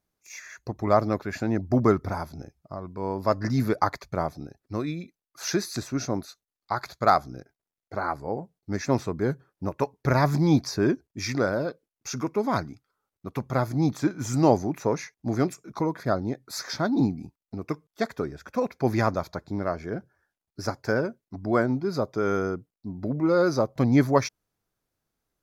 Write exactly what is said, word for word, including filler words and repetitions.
popularne określenie bubel prawny albo wadliwy akt prawny. No i wszyscy słysząc akt prawny, prawo, myślą sobie, no to prawnicy źle przygotowali. No to prawnicy znowu coś, mówiąc kolokwialnie, schrzanili. No to jak to jest? Kto odpowiada w takim razie za te błędy, za te buble, za to niewłaściwe